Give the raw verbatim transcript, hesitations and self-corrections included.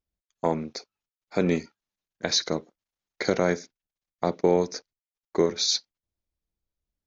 ond, hynny, esgob, cyrraedd, a bod, gwrs.